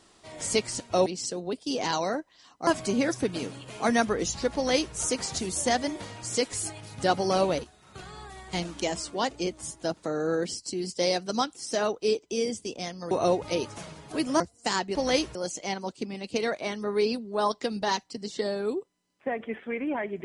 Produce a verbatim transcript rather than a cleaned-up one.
six oh. So Wiki Hour. I'd love to hear from you. Our number is eight eight eight, six two seven, six zero zero eight. And guess what? It's the first Tuesday of the month, so it is the Anne-Marie oh eight. We'd love fabulous animal communicator Anne-Marie. Welcome back to the show. Thank you, sweetie. How you doing?